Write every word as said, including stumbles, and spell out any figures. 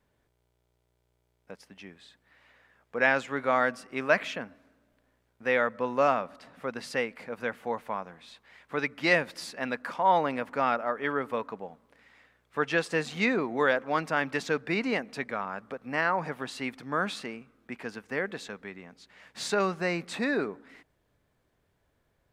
That's the Jews. But as regards election, they are beloved for the sake of their forefathers. For the gifts and the calling of God are irrevocable. For just as you were at one time disobedient to God, but now have received mercy because of their disobedience, so they too